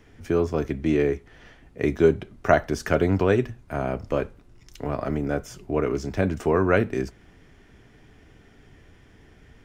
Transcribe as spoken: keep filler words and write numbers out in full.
It feels like it'd be a, a good practice cutting blade, uh, but, well, I mean, that's what it was intended for, right? Is